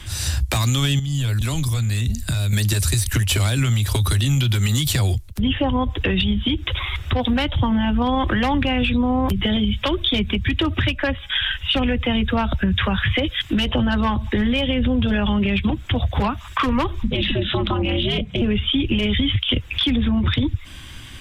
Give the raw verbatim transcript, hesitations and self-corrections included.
par Noémie Langrenet, médiatrice culturelle au micro-colline de Dominique Hérault. Différentes visites pour mettre en avant l'engagement des résistants qui a été plutôt précoce sur le territoire euh, touarçais, mettre en avant les raisons de leur engagement, pourquoi, comment ils se sont engagés et aussi les risques qu'ils ont pris.